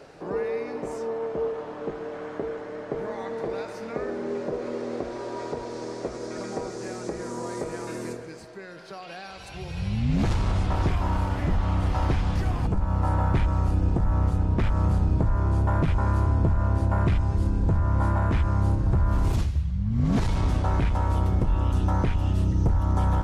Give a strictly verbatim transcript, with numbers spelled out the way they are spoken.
Reigns, Brock Lesnar. Come on down here right now and get this fair shot ass whooped.